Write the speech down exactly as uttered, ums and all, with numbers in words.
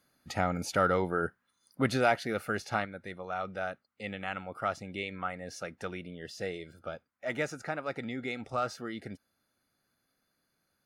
town and start over, which is actually the first time that they've allowed that in an Animal Crossing game, minus like deleting your save. But I guess it's kind of like a new game plus where you can